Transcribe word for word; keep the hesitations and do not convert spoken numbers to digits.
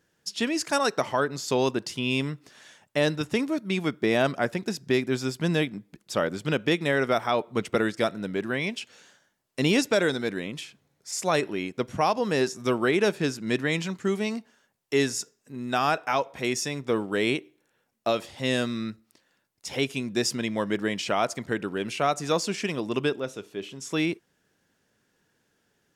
Jimmy's kind of like the heart and soul of the team. And the thing with me with Bam, I think this big, there's this been, sorry, there's been a big narrative about how much better he's gotten in the mid-range. And he is better in the mid-range, slightly. The problem is the rate of his mid-range improving is not outpacing the rate of him taking this many more mid-range shots compared to rim shots. He's also shooting a little bit less efficiently.